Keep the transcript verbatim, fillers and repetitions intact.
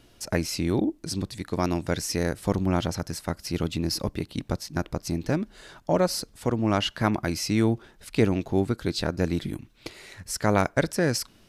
z I C U, zmodyfikowaną wersję formularza satysfakcji rodziny z opieki nad pacjentem oraz formularz C A M I C U w kierunku wykrycia delirium. Skala R C S